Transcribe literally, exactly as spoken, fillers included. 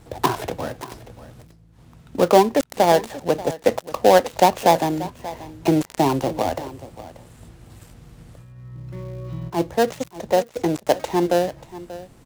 afterwards. We're going to start with the sixth court, step seven, in sandalwood. I purchased this in September